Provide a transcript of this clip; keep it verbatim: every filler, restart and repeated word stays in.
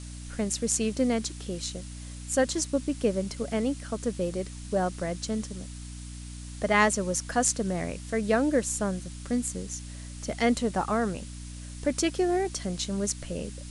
Prince received an education such as would be given to any cultivated, well-bred gentleman. But as it was customary for younger sons of princes to enter the army, particular attention was paid